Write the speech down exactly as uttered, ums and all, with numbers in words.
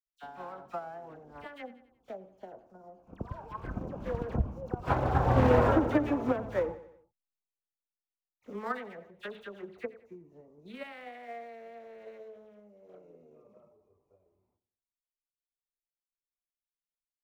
Good morning, it's officially tick season. Yay!